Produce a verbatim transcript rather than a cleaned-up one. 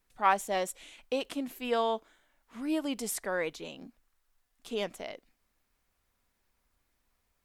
process, it can feel really discouraging, can't it?